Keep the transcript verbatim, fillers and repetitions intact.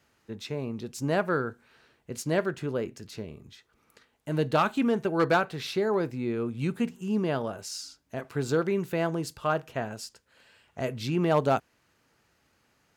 to change. It's never, it's never too late to change. And the document that we're about to share with you, you could email us at preserving families podcast at gmail dot com.